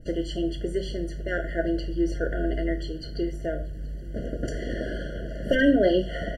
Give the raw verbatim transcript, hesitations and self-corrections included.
to change positions without having to use her own energy to do so. Finally,